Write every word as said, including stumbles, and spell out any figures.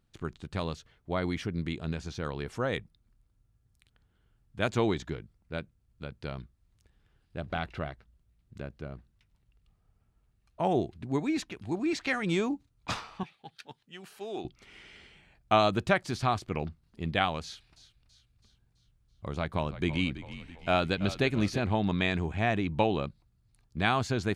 experts to tell us why we shouldn't be unnecessarily afraid. That's always good. That that um, that backtrack. That uh, oh, were we were we scaring you? You fool! Uh, the Texas hospital in Dallas, or as I call it, Big E, uh, that mistakenly sent home a man who had Ebola, now says they